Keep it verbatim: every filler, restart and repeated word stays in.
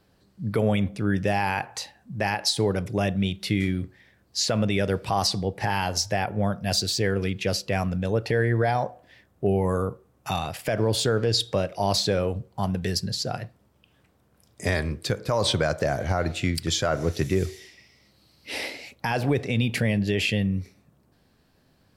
going through that, that sort of led me to some of the other possible paths that weren't necessarily just down the military route or uh, federal service, but also on the business side. And t- tell us about that. How did you decide what to do? As with any transition,